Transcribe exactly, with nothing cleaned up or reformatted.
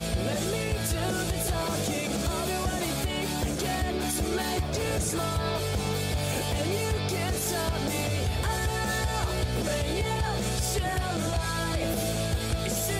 Let me do the talking. I'll do anything I can to make you smile, and you can tell me I'll play you your life. It's